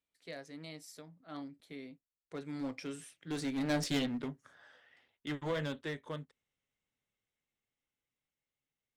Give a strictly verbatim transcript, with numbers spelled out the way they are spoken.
que hacen esto, aunque pues muchos lo siguen haciendo. Y bueno, te conté